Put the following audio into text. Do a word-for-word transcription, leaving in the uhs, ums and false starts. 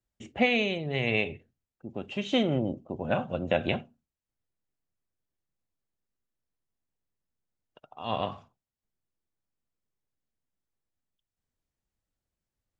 스페인의 그거 출신 그거야? 원작이야? 아, 아.